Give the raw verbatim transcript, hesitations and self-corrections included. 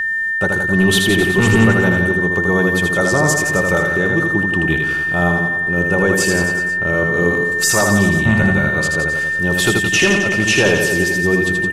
Так как мы не успели в прошлой программе поговорить о казанских татарах и об их культуре, давайте в сравнении тогда расскажем. Все-таки чем отличается, если говорить о культуре